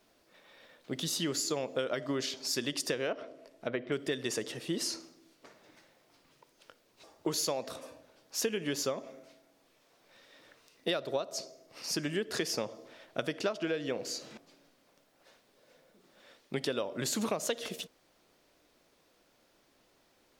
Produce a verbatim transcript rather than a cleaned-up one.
Donc ici, au centre, euh, à gauche, c'est l'extérieur, avec l'autel des sacrifices. Au centre, c'est le lieu saint. Et à droite, c'est le lieu très saint, avec l'arche de l'Alliance. Donc alors, le souverain sacrifice